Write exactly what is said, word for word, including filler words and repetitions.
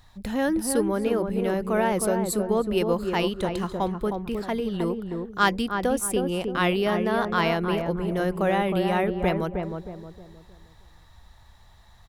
অধ্যয়ন সুমনে অভিনয় কৰা এজন যুৱ ব্যৱসায়ী তথা সম্পত্তিশালী লোক আদিত্য সিঙে আৰিয়ানা আয়ামে অভিনয় কৰা ৰিয়াৰ প্ৰেমত